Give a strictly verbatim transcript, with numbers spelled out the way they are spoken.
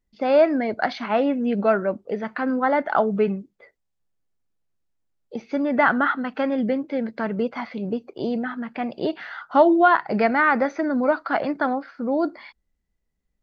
إنسان ما يبقاش عايز يجرب إذا كان ولد أو بنت. السن ده مهما كان البنت تربيتها في البيت ايه، مهما كان ايه، هو يا جماعة ده سن مراهقة. انت مفروض